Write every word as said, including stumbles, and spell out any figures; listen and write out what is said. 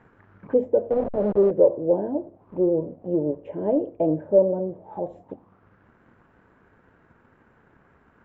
Christopher Henry Rockwell อยู่อยู่ใช้ Anchorman Hosting